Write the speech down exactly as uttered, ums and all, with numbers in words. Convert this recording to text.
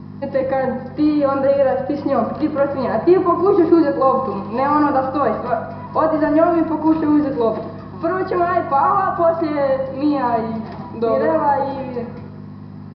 Te kad ti onda igraš ti s njom, ti protiv nje, a ti pokušaš uzeti loptu, ne ono da stojiš, odi za njom i pokušaj uzeti loptu. Prvo ćemo raditi Pavla, poslije Mija i Mirela i